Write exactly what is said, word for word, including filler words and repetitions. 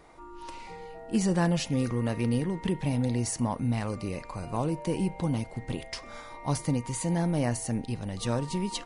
I za današnju iglu na vinilu pripremili smo melodije koje volite i poneku priču. Ostanite sa nama, ja sam Ivana Đorđević,